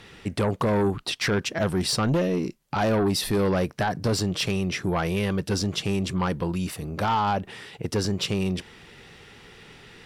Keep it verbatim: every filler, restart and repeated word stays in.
I don't go to church every Sunday. I always feel like that doesn't change who I am. It doesn't change my belief in God. It doesn't change